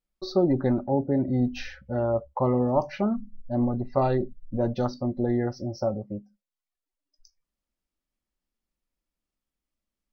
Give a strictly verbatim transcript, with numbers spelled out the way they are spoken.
Also, you can open each uh, color option and modify the adjustment layers inside of it.